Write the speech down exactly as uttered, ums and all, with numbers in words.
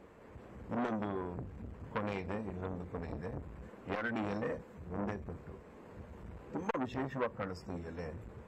ಇಲ್ಲೊಂದು ಕೊನೆ ಇದೆ, ಇಲ್ಲೊಂದು ಕೊನೆ ಇದೆ, ಎರಡು ಎಲೆ ಒಂದೇ ತೊಟ್ಟು. ತುಂಬಾ ವಿಶೇಷವಾಗಿ ಕಾಣಿಸ್ತು ಈ ಎಲೆ.